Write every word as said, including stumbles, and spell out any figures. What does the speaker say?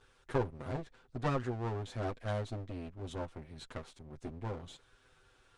cold night, the Dodger wore his hat, as, indeed, was often his custom within doors.